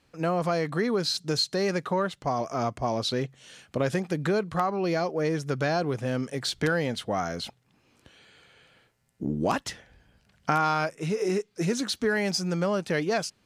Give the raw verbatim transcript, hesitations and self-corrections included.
know if I agree with the stay the course pol- uh, policy, but I think the good probably outweighs the bad with him experience-wise. What? Uh, his, his experience in the military, yes,